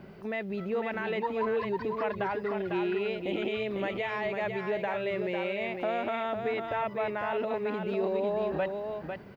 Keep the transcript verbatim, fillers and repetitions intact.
मैं वीडियो बना लेती हूँ, यूट्यूब पर डाल दूंगी, मजा आएगा वीडियो डालने में। हाँ बेटा बना लो वीडियो।